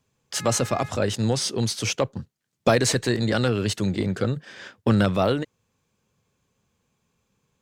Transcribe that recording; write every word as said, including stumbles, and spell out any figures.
das Wasser verabreichen muss, um es zu stoppen. Beides hätte in die andere Richtung gehen können. Und Nawalny